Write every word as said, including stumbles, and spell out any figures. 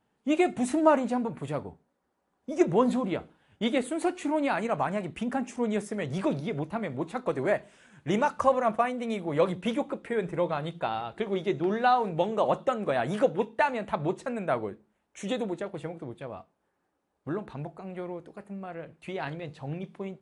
이게 무슨 말인지 한번 보자고. 이게 뭔 소리야? 이게 순서 추론이 아니라 만약에 빈칸 추론이었으면 이거 이해 못하면 못 찾거든. 왜? 리마커블한 파인딩이고 여기 비교급 표현 들어가니까. 그리고 이게 놀라운 뭔가 어떤 거야. 이거 못 따면 다 못 찾는다고. 주제도 못 잡고 제목도 못 잡아. 물론 반복 강조로 똑같은 말을 뒤에 아니면 정리 포인트